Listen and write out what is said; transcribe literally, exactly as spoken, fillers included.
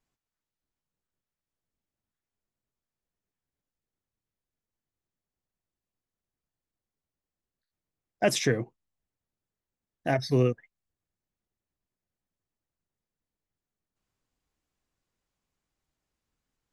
That's true. Absolutely.